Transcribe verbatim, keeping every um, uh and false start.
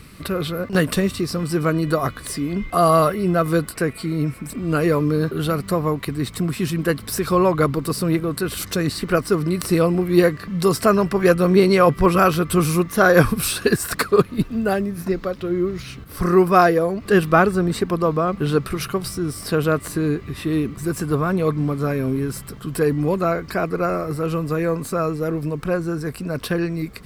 To, że najczęściej są wzywani do akcji, a i nawet taki znajomy żartował kiedyś, ty musisz im dać psychologa, bo to są jego też w części pracownicy i on mówi, jak dostaną powiadomienie o pożarze, to rzucają wszystko i na nic nie patrzą, już fruwają. Też bardzo mi się podoba, że pruszkowscy strażacy się zdecydowanie odmładzają. Jest tutaj młoda kadra zarządzająca, zarówno prezes, jak i naczelnik